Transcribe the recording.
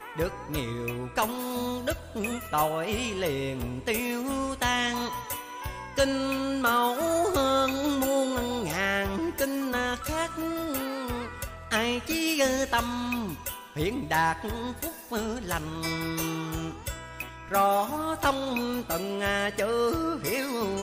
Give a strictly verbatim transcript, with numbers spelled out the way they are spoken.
Đức nhiều công đức tội liền tiêu tan. Kinh mẫu hơn muôn ngàn kinh khác, ai chí tâm hiện đạt phúc lành. Rõ thông từng chữ hiểu